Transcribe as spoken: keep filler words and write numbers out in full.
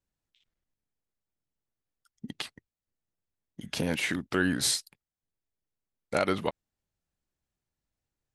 You, c- you can't shoot threes. That is